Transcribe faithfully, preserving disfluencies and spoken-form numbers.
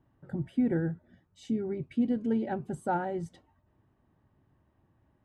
computer, she repeatedly emphasized